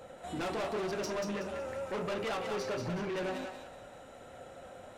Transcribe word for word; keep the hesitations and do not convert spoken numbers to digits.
ना तो आपको रोजे का सवाब मिलेगा और बल्कि आपको इसका गुनाह मिलेगा।